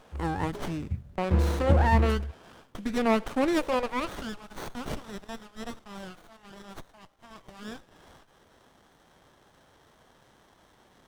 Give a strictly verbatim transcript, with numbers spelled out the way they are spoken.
O R G. I'm so honored to begin our twentieth anniversary with a special evening to redefine our